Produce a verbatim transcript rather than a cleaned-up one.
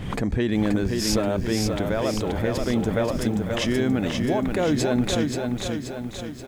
competing and is uh, being developed or has been developed in Germany. What goes into